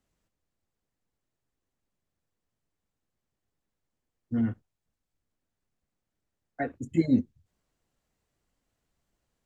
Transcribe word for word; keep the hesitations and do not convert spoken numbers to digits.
Mm. Ah, sí,